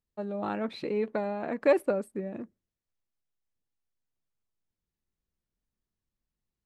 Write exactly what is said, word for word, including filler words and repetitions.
ولا ما اعرفش ايه، فقصص يعني.